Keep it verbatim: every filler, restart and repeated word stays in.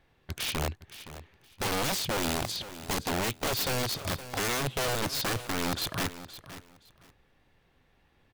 then this means that the weaknesses of all human sufferings are